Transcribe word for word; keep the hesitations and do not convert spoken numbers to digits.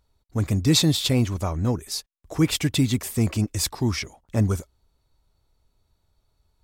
When conditions change without notice, quick strategic thinking is crucial. And with